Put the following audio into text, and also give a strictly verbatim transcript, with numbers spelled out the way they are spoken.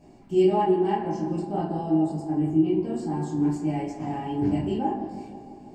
Quiero animar, por supuesto, a todos los establecimientos a sumarse a esta iniciativa